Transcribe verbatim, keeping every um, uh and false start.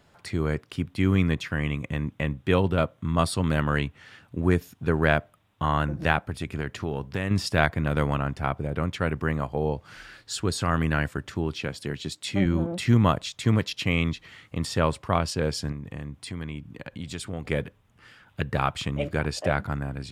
to it, keep doing the training, and, and build up muscle memory with the rep on that particular tool. Then stack another one on top of that. Don't try to bring a whole Swiss Army knife or tool chest there. It's just too mm-hmm. too much, too much change in sales process, and, and too many, you just won't get adoption. You've got to stack on that as